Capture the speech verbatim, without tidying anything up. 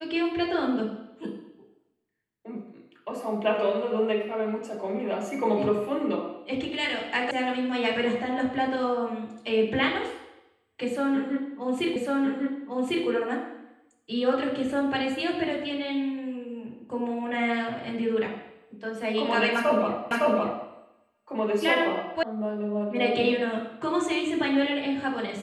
¿Qué es un plato hondo? Mm, o sea, un plato hondo donde cabe mucha comida, así como Es profundo. es que claro, acá sea lo mismo allá, pero están los platos, eh, planos, que son Ujú, un círculo, ujú. son un círculo nomás, y otros que son parecidos, pero tienen como una hendidura. Entonces ahí Como de cabe más sopa, comida, más sopa, comida. como de Claro, sopa. pues Ah, vale, vale, mira, aquí hay vale. uno. ¿Cómo se dice pañuelo en en japonés?